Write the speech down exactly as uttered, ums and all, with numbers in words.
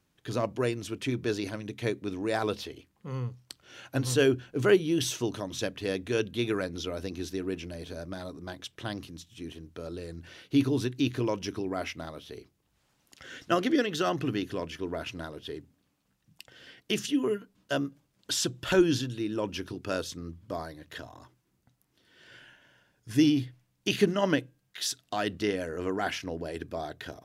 because our brains were too busy having to cope with reality. Mm. And mm-hmm. so a very useful concept here, Gerd Gigerenzer, I think, is the originator, a man at the Max Planck Institute in Berlin. He calls it ecological rationality. Now, I'll give you an example of ecological rationality. If you were um, a supposedly logical person buying a car, the economics idea of a rational way to buy a car